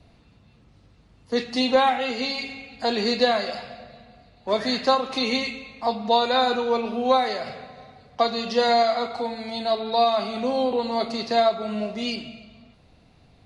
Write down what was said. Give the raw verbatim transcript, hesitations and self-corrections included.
في اتباعه الهداية وفي تركه الضلال والغواية. قد جاءكم من الله نور وكتاب مبين.